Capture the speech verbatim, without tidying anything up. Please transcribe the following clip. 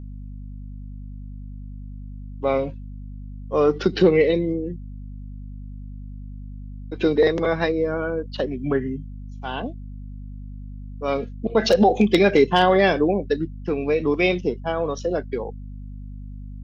Vâng. Ờ, thực thường thì em thực thường thì em ờ, hay ờ, chạy một mình sáng. Vâng, nhưng mà chạy bộ không tính là thể thao nha, đúng không? Tại vì thường với đối với em thể thao nó sẽ là kiểu